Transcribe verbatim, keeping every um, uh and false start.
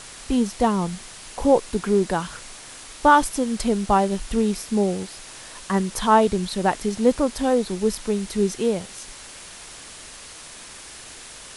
These down, caught the Gruagach, fastened him by the three smalls, and tied him so that his little toes were whispering to his ears.